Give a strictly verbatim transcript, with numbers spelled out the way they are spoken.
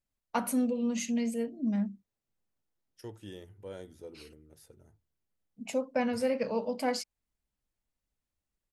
Atın Bulunuşu'nu izledin mi? Çok iyi. Baya güzel bölüm mesela. Çok ben özellikle o, o tarz